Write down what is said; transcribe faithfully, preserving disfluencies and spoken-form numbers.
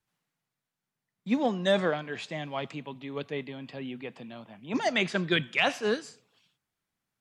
You will never understand why people do what they do until you get to know them. You might make some good guesses.